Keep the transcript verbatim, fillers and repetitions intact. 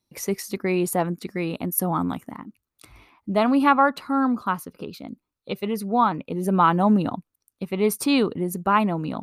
sixth degree, seventh degree, and so on like that. Then we have our term classification. If it is one, it is a monomial. If it is two, it is a binomial.